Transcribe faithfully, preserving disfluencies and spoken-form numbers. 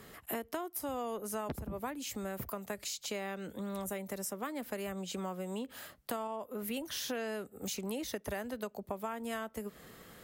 To, co zaobserwowaliśmy w kontekście zainteresowania feriami zimowymi, to większy, silniejszy trend do kupowania tych